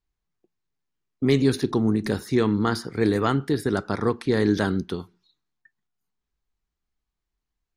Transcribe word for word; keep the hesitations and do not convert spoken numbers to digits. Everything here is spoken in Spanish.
Medios de comunicación más relevantes de la parroquia El Danto.